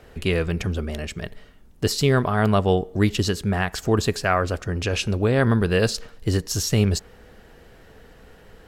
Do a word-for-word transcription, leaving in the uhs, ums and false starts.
give in terms of management. The serum iron level reaches its max four to six hours after ingestion. The way I remember this is it's the same as